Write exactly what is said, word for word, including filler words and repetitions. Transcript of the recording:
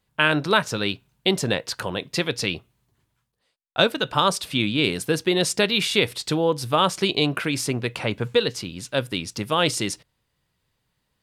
and latterly, internet connectivity. Over the past few years, there's been a steady shift towards vastly increasing the capabilities of these devices.